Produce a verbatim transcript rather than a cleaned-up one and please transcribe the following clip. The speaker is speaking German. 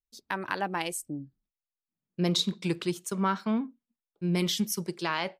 am allermeisten? Menschen glücklich zu machen, Menschen zu begleiten